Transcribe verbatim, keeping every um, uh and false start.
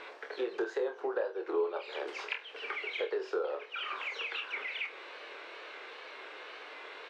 eat the same food as the grown-up hens. That is uh,